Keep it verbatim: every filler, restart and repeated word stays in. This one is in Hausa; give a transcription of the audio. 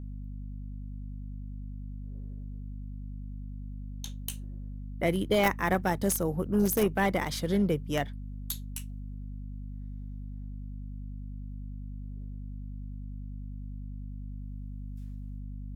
ɗari ɗaya a raba ta sau hudu zai bada ashirin da biyar.